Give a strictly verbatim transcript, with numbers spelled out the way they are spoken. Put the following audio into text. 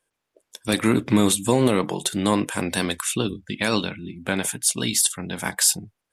The group most vulnerable to non-pandemic flu, the elderly, benefits least from the vaccine.